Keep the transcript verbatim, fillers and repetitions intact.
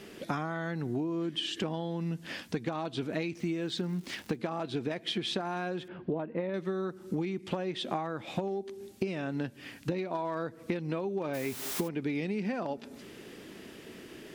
Iron, wood, stone, the gods of atheism, the gods of exercise, whatever we place our hope in, they are in no way going to be any help